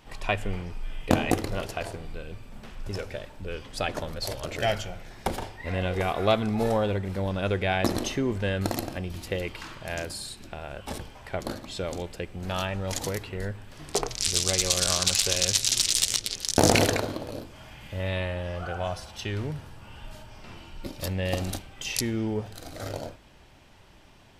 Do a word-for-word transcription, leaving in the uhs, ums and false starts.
Typhoon guy, not Typhoon, the, he's okay, the Cyclone missile launcher. Gotcha. And then I've got eleven more that are going to go on the other guys, and two of them I need to take as uh, cover. So we'll take nine real quick here, the regular armor save. And I lost two. And then two